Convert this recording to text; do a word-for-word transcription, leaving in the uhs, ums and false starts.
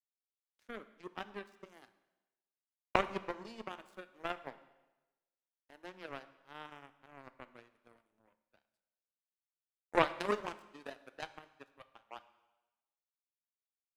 true, you understand, or you believe on a certain level, and then you're like, ah, I don't know if I'm ready to go anymore with that. Well, I know he wants to do that, but that might disrupt my life.